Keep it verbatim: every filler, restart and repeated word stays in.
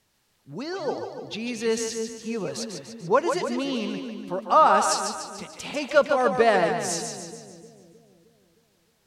Will Jesus heal us? What does it mean for us to take up our beds